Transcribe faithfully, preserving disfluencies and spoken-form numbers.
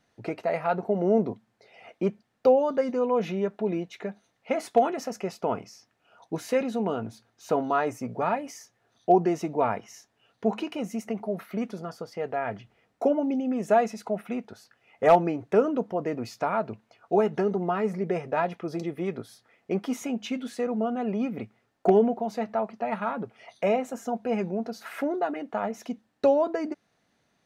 o que está errado com o mundo. E toda ideologia política responde essas questões. Os seres humanos são mais iguais ou desiguais? Por que que existem conflitos na sociedade? Como minimizar esses conflitos? É aumentando o poder do Estado ou é dando mais liberdade para os indivíduos? Em que sentido o ser humano é livre? Como consertar o que está errado? Essas são perguntas fundamentais que toda ideologia